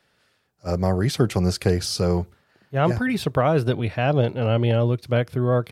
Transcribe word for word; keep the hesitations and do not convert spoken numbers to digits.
uh, my research on this case. So yeah, I'm yeah. pretty surprised that we haven't. And I mean, I looked back through our